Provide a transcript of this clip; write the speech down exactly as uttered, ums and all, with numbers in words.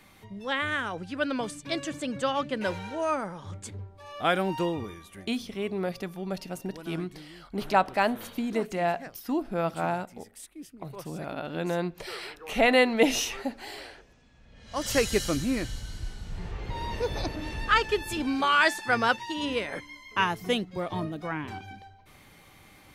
Wow, you are the most interesting dog in the world. I don't always drink. Ich reden möchte, wo möchte ich was mitgeben? Und ich glaube, ganz viele der Zuhörer und Zuhörerinnen kennen mich. I'll take it from here. I can see Mars from up here. I think we're on the ground.